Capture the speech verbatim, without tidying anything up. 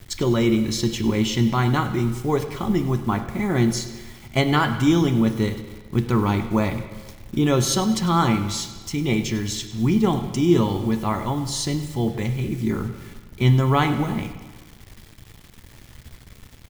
escalating the situation by not being forthcoming with my parents and not dealing with it with the right way. You know, sometimes, teenagers, we don't deal with our own sinful behavior in the right way.